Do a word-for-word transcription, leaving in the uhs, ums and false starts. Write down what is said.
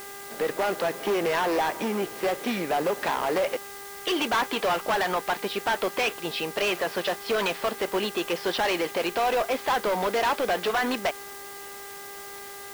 Per quanto attiene alla iniziativa locale, il dibattito al quale hanno partecipato tecnici, imprese, associazioni e forze politiche e sociali del territorio è stato moderato da Giovanni Be.